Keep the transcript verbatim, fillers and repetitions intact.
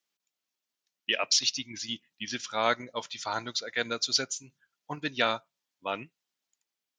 Beabsichtigen Sie, diese Fragen auf die Verhandlungsagenda zu setzen, und wenn ja, wann?